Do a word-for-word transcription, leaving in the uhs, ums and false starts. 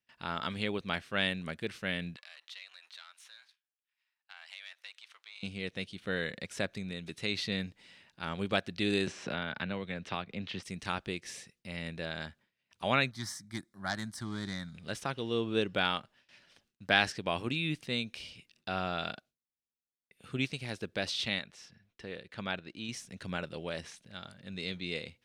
Uh, I'm here with my friend, my good friend, uh, Jalen Johnson. Uh, hey man, thank you for being here. Thank you for accepting the invitation. Um, we're about to do this. Uh, I know we're going to talk interesting topics, and uh, I want to just get right into it. And let's talk a little bit about basketball. Who do you think? Uh, who do you think has the best chance to come out of the East and come out of the West uh, in the N B A?